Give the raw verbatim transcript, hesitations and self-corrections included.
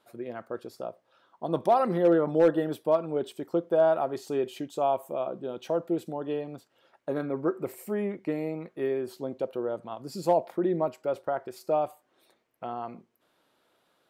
for the in-app purchase stuff. On the bottom here, we have a More Games button, which if you click that, obviously it shoots off uh, you know, Chartboost, More Games, and then the, the free game is linked up to RevMob. This is all pretty much best practice stuff. Um,